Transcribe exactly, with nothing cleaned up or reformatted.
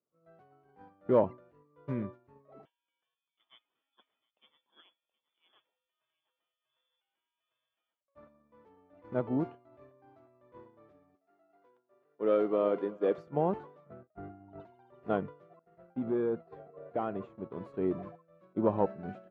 Ja. Hm. Na gut. Oder über den Selbstmord? Nein. Die wird gar nicht mit uns reden. Überhaupt nicht.